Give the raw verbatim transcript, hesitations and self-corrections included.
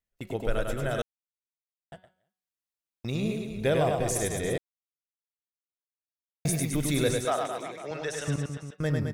Cooperațiunea Ni de la P S D, instituțiile statului, unde sunt